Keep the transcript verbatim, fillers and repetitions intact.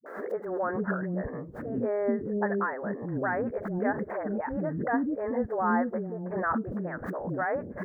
is one person. He is an island, right? It's just him. He discussed in his live that he cannot be canceled, right?